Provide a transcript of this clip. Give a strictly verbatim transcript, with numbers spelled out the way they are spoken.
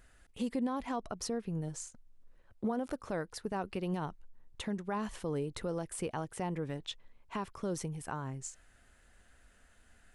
He could not help observing this. One of the clerks, without getting up, turned wrathfully to Alexei Alexandrovitch, half closing his eyes.